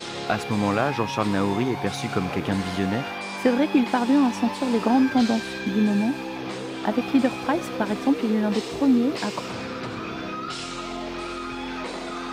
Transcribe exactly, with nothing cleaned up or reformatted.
À ce moment-là, Jean-Charles Naouri est perçu comme quelqu'un de visionnaire. C'est vrai qu'il parvient à sentir les grandes tendances du moment. Avec Leader Price, par exemple, il est l'un des premiers à